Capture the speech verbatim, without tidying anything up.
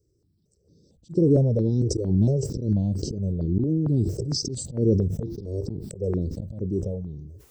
Ci troviamo davanti a un'altra macchia nella lunga e triste storia del peccato e della caparbietà umana.